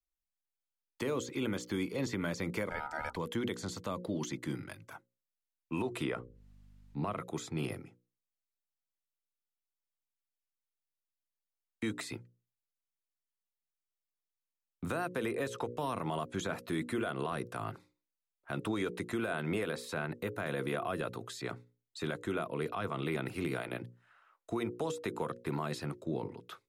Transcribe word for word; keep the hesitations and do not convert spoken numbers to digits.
Teos ilmestyi ensimmäisen kerran tuhatyhdeksänsataakuusikymmentä. Lukija Markus Niemi. yksi. Vääpeli Esko Paarmala pysähtyi kylän laitaan. Hän tuijotti kylään mielessään epäileviä ajatuksia, sillä kylä oli aivan liian hiljainen, kuin postikorttimaisen kuollut.